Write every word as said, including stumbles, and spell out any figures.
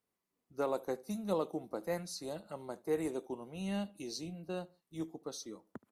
De la que tinga la competència en matèria d'economia, hisenda i ocupació.